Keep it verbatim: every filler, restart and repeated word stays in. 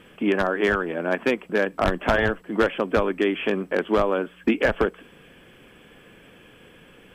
in our area. And I think that our entire congressional delegation, as well as the efforts